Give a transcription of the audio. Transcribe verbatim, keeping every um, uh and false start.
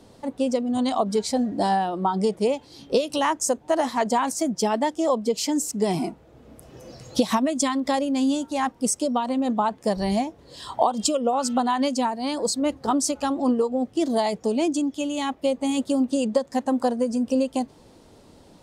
कि जब इन्होंने ऑब्जेक्शन मांगे थे, एक लाख सत्तर हज़ार से ज़्यादा के ऑब्जेक्शंस गए हैं कि हमें जानकारी नहीं है कि आप किसके बारे में बात कर रहे हैं, और जो लॉज बनाने जा रहे हैं उसमें कम से कम उन लोगों की राय तो लें जिनके लिए आप कहते हैं कि उनकी इद्दत ख़त्म कर दे, जिनके लिए कहते